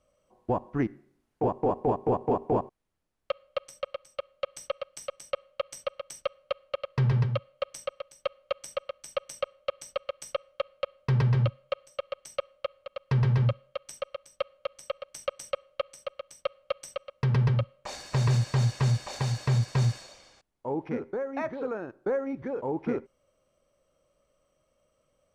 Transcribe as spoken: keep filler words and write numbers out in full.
One, three, one, one, one, one, one, one. Okay, very excellent, good. Very good. Okay.